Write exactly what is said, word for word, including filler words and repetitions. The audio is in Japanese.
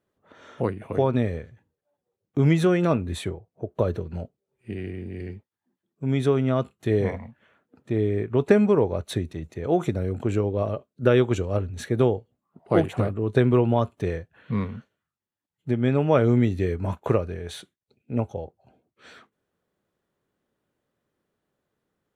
はいここははい。ね、海沿いなんですよ、北海道の。へえ。海沿いにあっうて、ん。で、露天風呂がついていて、大きな浴場が、大浴場があるんですけど、大きなはいはい。露天風呂もあって、うん。で、目の前海で真っ暗です。なんか、